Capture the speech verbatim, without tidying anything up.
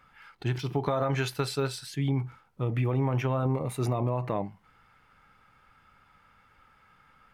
Takže předpokládám, že jste se se svým bývalým manželem seznámila tam.